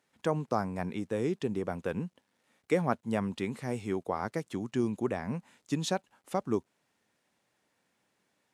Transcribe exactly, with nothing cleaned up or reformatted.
trong toàn ngành y tế trên địa bàn tỉnh. Kế hoạch nhằm triển khai hiệu quả các chủ trương của Đảng, chính sách, pháp luật